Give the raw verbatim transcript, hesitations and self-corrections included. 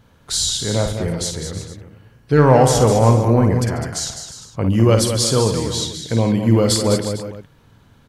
in Afghanistan. There are also ongoing attacks on U S facilities and on the U S-led